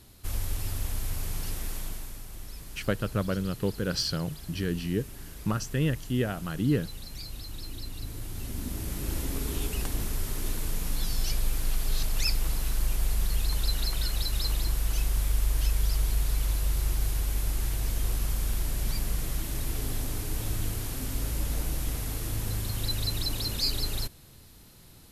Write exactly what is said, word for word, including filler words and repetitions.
A gente vai estar trabalhando na tua operação dia a dia, mas tem aqui a Maria.